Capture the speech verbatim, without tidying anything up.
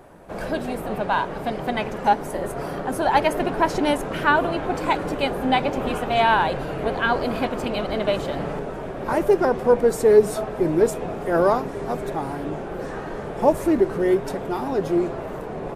could use them for bad, for, for negative purposes. And so I guess the big question is, how do we protect against the negative use of A I without inhibiting innovation? I think our purpose is, in this era of time, hopefully to create technology